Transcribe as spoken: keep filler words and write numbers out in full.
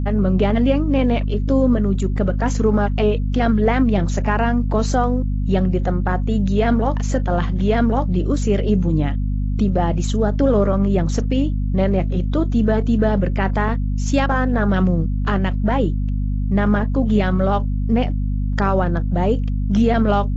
dan menggandeng nenek itu menuju ke bekas rumah E Kiam Lam yang sekarang kosong, yang ditempati Giam Lok setelah Giam Lok diusir ibunya. Tiba di suatu lorong yang sepi, nenek itu tiba-tiba berkata, "Siapa namamu, anak baik?" "Namaku Giam Lok, Nek." "Kau anak baik, Giam Lok?"